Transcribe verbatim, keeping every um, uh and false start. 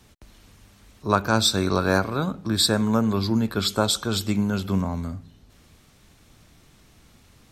La caça i la guerra li semblen les úniques tasques dignes d'un home.